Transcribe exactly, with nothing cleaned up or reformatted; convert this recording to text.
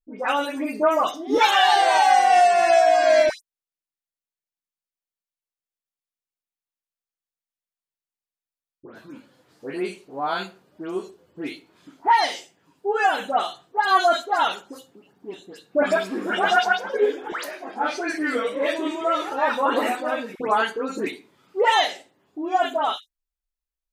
Jangan lebih dulu. Yeay! Ready? One, two, three. Hey! We are the Ramadan. Apa itu? One, two, three. Yes, we are the